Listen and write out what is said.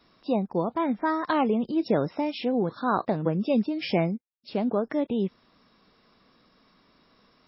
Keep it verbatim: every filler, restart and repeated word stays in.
建国颁发二零一九三十五号等文件精神，全国各地